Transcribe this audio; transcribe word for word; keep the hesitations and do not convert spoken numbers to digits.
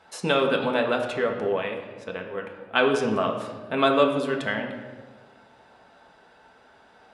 Just know that when I left here a boy, said Edward, I was in love, and my love was returned.